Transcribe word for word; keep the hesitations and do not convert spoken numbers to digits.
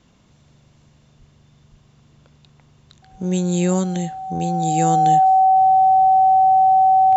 миньоны миньоны